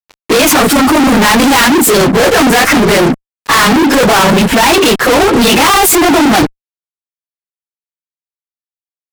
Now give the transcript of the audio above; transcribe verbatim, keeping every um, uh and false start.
बे सावथुनखौ नुनानै आं जोबोद रंजाखांदों। आं गोबावनिफ्राय बेखौ नेगासिनो दंमोन।